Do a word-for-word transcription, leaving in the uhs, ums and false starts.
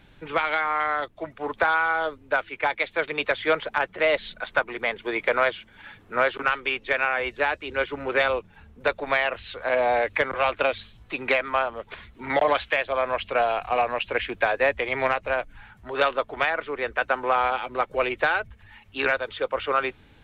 ens va comportar de ficar aquestes limitacions a tres establiments. Vull dir que no és, no és un àmbit generalitzat i no és un model de comerç eh, que nosaltres tinguem eh, molt estès a la nostra, a la nostra ciutat. Eh? Tenim un altre model de comerç orientat amb la, amb la qualitat i una atenció personalitzada